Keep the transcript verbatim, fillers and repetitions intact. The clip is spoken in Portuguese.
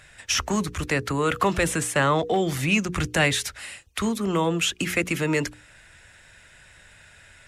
Escudo protetor, compensação, olvido pretexto, tudo nomes efetivamente